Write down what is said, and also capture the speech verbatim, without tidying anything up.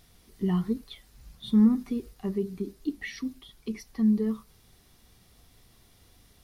La riques sont montées avec des hipshot extenders.